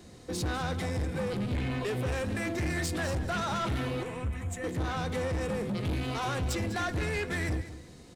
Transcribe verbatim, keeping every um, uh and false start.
ሻገሬ ልፈልግሽ መጣሁ ወጥቼ ካገሬ አንቺን ላግኝ